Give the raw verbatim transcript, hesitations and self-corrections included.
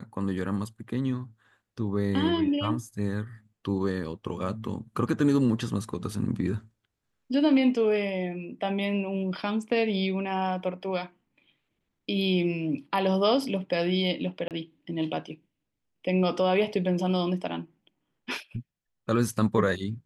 Cuando yo era más pequeño, tuve Ah, un mira, hámster, tuve otro gato. Creo que he tenido muchas mascotas en mi vida. yo también tuve mm, también un hámster y una tortuga. Y mm, a los dos los perdí, los perdí en el patio. Tengo, todavía estoy pensando dónde estarán. Tal vez están por ahí.